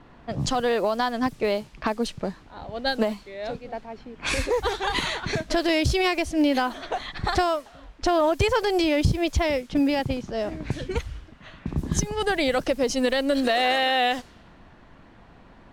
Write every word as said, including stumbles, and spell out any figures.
어. 저를 원하는 학교에 가고 싶어요. 아, 원하는 네. 학교요? 저기다 다시. 저도 열심히 하겠습니다. 저, 저 어디서든지 열심히 찰 준비가 돼 있어요. 친구들이 이렇게 배신을 했는데